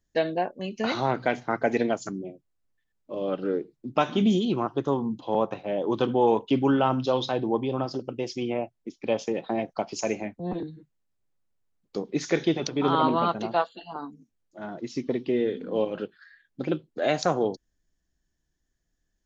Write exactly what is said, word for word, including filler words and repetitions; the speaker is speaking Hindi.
काजीरंगा वही तो है। हाँ का, हाँ काजीरंगा असम में है। और बाकी भी वहां पे तो बहुत है, उधर वो किबुल लामजाओ शायद वो भी अरुणाचल प्रदेश में ही है, इस तरह से हैं, काफी सारे हैं। हम्म। तो इस करके तो तभी तो मेरा हाँ मन वहाँ करता पे ना, काफी, हाँ। अ, इसी करके। और मतलब ऐसा हो